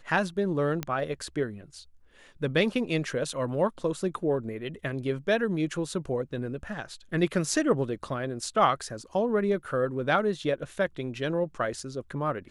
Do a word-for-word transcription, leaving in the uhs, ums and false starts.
has been learned by experience. The banking interests are more closely coordinated and give better mutual support than in the past, and a considerable decline in stocks has already occurred without as yet affecting general prices of commodities.